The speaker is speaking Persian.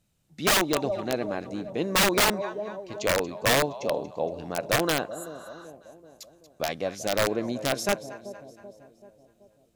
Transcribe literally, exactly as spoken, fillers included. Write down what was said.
بیاید و هنر مردی بنمایم که جایگاه جایگاه مردان است. و اگر ضراره می ترسد